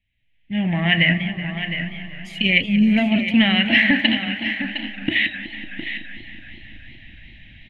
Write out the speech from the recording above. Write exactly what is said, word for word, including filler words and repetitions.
Meno male, si è stata fortunata.